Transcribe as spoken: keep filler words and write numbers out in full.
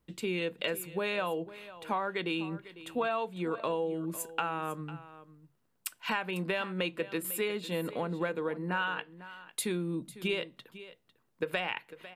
as well, targeting twelve-year-olds, um, having them make a decision on whether or not to get the vac.